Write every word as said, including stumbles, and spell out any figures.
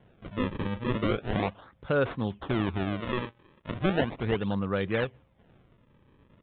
our personal tool who, who wants to hear them on the radio.